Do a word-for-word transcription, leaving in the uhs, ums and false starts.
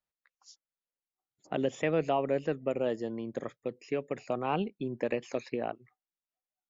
A les seves obres es barregen introspecció personal i interès social.